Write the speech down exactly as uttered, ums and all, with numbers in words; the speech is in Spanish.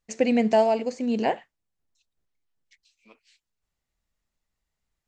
¿Experimentado algo similar?